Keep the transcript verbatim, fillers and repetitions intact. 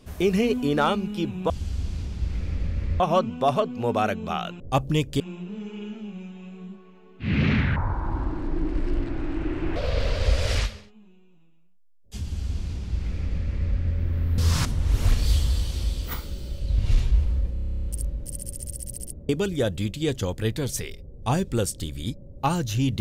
इन्हें इनाम की बहुत बहुत मुबारकबाद। अपने के केबल या डीटीएच ऑपरेटर से आई प्लस टीवी आज ही